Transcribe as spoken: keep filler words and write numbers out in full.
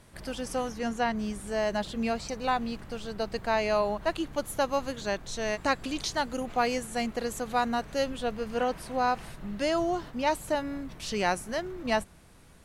którzy są związani z naszymi osiedlami, którzy dotykają takich podstawowych rzeczy. Tak liczna grupa jest zainteresowana tym, żeby Wrocław był miastem przyjaznym, miastem